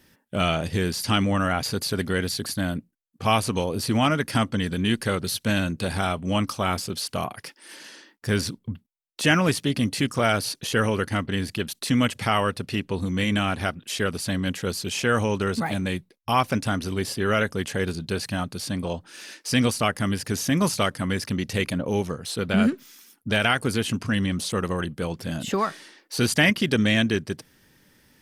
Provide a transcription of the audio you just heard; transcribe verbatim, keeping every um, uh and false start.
uh, his Time Warner assets to the greatest extent possible is he wanted a company, the NewCo, the spin, to have one class of stock. Because generally speaking, two-class shareholder companies gives too much power to people who may not have share the same interests as shareholders, right. and they oftentimes, at least theoretically, trade as a discount to single single stock companies because single stock companies can be taken over, so that mm-hmm. that acquisition premium is sort of already built in. Sure. So Stankey demanded that